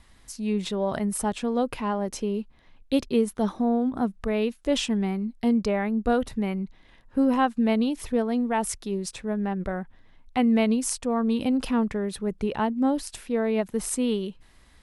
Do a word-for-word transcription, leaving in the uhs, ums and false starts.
As usual in such a locality, it is the home of brave fishermen and daring boatmen who have many thrilling rescues to remember and many stormy encounters with the utmost fury of the sea.